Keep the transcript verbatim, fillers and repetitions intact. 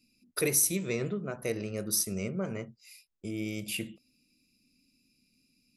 cresci vendo na telinha do cinema, né? E, tipo,